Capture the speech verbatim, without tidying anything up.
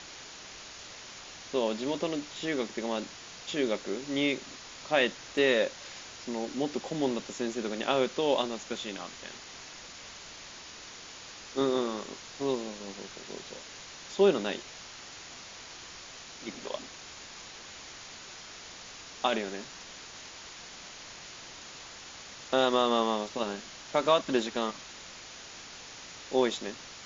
そう地元の中学っていうか、まあ中学に帰ってそのもっと顧問だった先生とかに会うと、あ懐かしいなみたいな。うんうん、そうそうそうそうそうそう、そういうのない？リクトはあるよね。あーまあまあまあまあ、そうだね。関わってる時間多いしね。